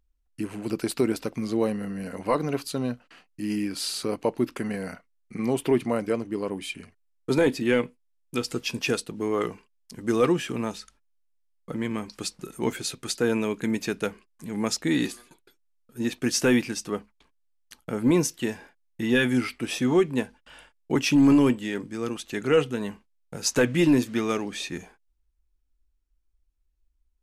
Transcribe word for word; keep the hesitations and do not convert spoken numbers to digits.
И вот эта история с так называемыми вагнеровцами и с попытками, ну, устроить Майдан в Белоруссии. Вы знаете, я достаточно часто бываю в Беларуси. У нас, помимо офиса постоянного комитета в Москве, есть, есть представительство в Минске. И я вижу, что сегодня очень многие белорусские граждане, стабильность в Беларуси,